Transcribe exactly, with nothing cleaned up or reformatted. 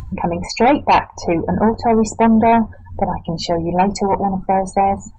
I'm coming straight back to an autoresponder, but I can show you later what one of those says.